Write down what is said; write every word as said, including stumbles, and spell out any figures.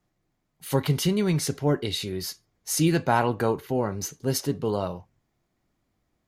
For continuing support issues, see the BattleGoat forums listed below.